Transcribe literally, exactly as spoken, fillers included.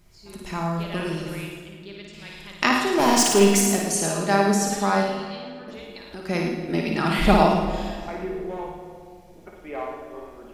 The power of belief. After last week's episode, I was surprised. Okay, maybe not at all.